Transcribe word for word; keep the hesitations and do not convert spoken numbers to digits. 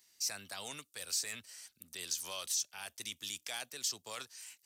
seixanta-un per cent dels vots. Ha triplicat el suport